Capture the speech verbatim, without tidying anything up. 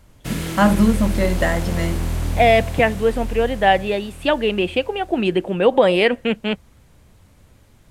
As duas são prioridade, né? É, porque as duas são prioridade. E aí, se alguém mexer com minha comida e com o meu banheiro,